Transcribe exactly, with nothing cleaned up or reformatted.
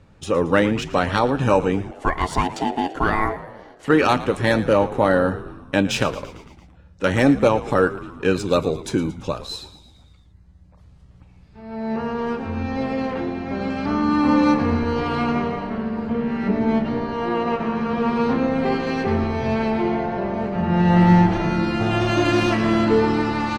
Arranged by Howard Helvey for S I T B choir, three-octave handbell choir, and cello. The handbell part is level two plus.